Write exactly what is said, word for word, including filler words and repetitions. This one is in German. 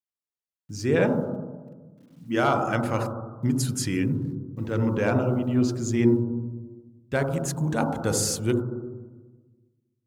Sehr, ja, einfach mitzuzählen und dann modernere Videos gesehen. Da geht's gut ab. Das wirkt